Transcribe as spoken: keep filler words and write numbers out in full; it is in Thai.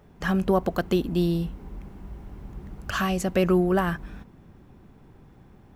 ทำตัวปกติดีใครจะไปรู้ล่ะ